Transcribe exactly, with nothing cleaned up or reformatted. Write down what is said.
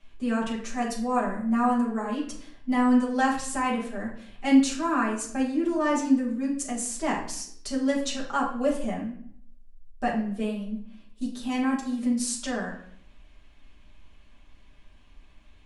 The otter treads water, now on the right, now on the left side of her, and tries, by utilizing the roots as steps, to lift her up with him. But in vain, he cannot even stir.